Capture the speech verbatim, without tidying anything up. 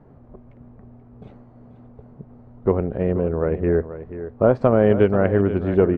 Go ahead and aim in right here. Last time I aimed in right here with the G W